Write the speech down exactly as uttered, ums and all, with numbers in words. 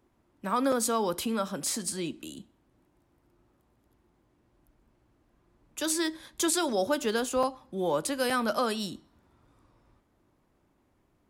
然后那个时候我听了很嗤之以鼻，就是就是我会觉得说我这个样的恶意